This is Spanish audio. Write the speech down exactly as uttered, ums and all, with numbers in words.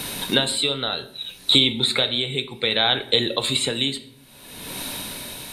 nacional que buscaría recuperar el oficialismo.